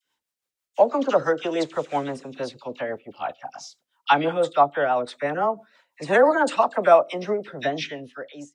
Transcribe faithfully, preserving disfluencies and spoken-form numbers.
Welcome to the Hercules Performance and Physical Therapy Podcast. I'm your host, Doctor Alex Bano, and today we're going to talk about injury prevention for A C L.